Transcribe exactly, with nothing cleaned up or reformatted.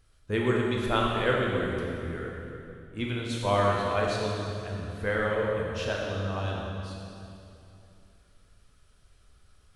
They were to be found everywhere through here, even as far as Iceland and the Faroe and Shetland Islands.